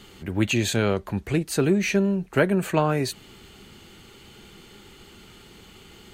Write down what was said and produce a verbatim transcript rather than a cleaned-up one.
which is a complete solution. Dragonflies